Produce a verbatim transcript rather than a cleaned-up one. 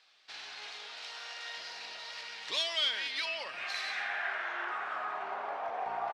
Glory, yours.